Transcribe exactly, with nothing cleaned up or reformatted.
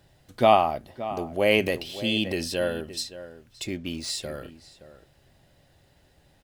God the way that he deserves to be served.